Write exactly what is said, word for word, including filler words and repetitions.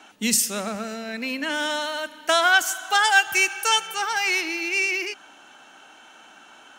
Isanina tas patitatai